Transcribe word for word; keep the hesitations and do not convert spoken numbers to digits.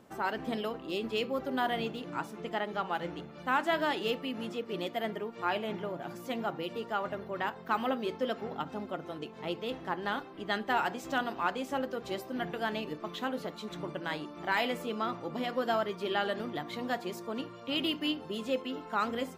సారథ్యంలో ఏం చేయబోతున్నారనేది ఆసక్తికరంగా మారింది. తాజాగా ఏపీ బీజేపీ నేతలందరూ థాయిలాండ్ లో రహస్యంగా భేటీ కావడం కూడా కమలం ఎత్తులకు అర్థం కడుతుంది. అయితే కన్నా ఇదంతా అధిష్టానం ఆదేశాలతో చేస్తున్నట్టుగానే విపక్షాలు చర్చించుకుంటున్నాయి. రాయలసీమ, ఉభయ గోదావరి జిల్లాలను లక్ష్యంగా చేసుకుని టీడీపీ, బీజేపీ, కాంగ్రెస్